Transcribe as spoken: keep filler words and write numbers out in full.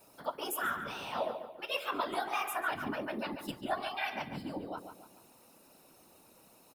ก็ปีสามแล้วไม่ได้ทำมาเรื่องแรกซะหน่อยทำไมมันยังคิดเรื่องง่ายๆแบบนี้อยู่อะ